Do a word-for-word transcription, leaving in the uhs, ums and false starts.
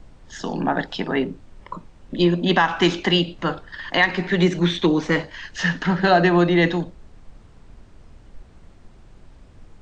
insomma, perché poi gli, gli parte il trip e anche più disgustose, se proprio la devo dire tutta.